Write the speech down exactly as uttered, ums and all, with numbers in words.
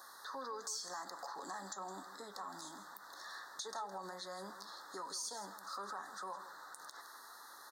突如其来的苦难中遇到您，知道我们人有限和软弱，